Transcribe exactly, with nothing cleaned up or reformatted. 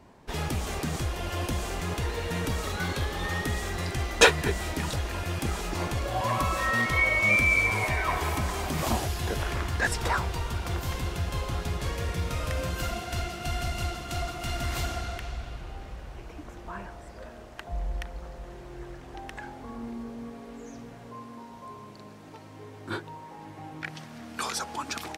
Does it count? It takes a while. No, there's a bunch of them.